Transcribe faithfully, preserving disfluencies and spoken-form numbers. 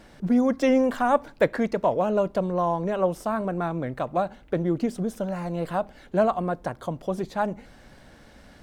วิวจริงครับแต่คือจะบอกว่าเราจำลองเนี่ยเราสร้างมันมาเหมือนกับว่าเป็นวิวที่สวิตเซอร์แลนด์ไงครับแล้วเราเอามาจัดคอมโพสิชัน